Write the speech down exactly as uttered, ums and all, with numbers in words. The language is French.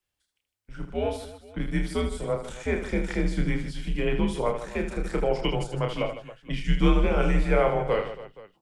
Je pense que Devson sera très très très, ce, ce Figueiredo sera très très très dangereux dans ce match-là. Et je lui donnerai un léger avantage.